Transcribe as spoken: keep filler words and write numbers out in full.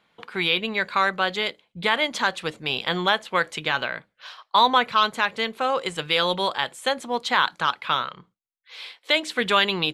creating your car budget, get in touch with me and let's work together. All my contact info is available at sensible chat dot com. Thanks for joining me